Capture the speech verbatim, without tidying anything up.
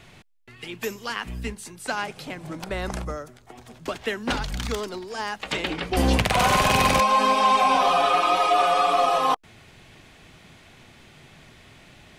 They've been laughing since I can remember, but they're not gonna laugh anymore.